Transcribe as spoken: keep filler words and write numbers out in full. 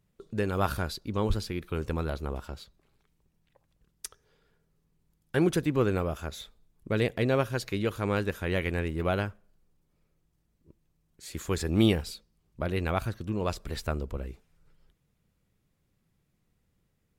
de navajas y vamos a seguir con el tema de las navajas. Hay mucho tipo de navajas, ¿vale? Hay navajas que yo jamás dejaría que nadie llevara si fuesen mías, ¿vale? Navajas que tú no vas prestando por ahí.